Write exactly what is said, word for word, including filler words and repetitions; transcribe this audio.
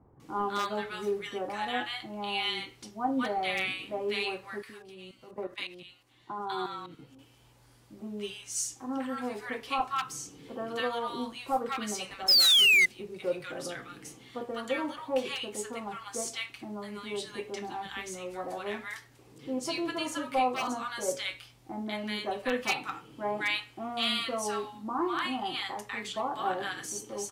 Um, um, they're both really good at it, and one day they were cooking or baking um, these, I don't know if you've heard of K-Pops, but they're little, you've probably seen them at Starbucks if you, if you go to Starbucks. But they're, but they're little cakes that they put on a stick, and they'll usually like dip them in icing or whatever. So you put these little cake balls on a stick, and then you got a K-Pop, right? And so my aunt actually bought us this